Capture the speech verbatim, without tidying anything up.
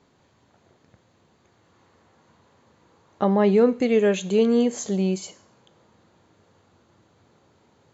о моем перерождении в слизь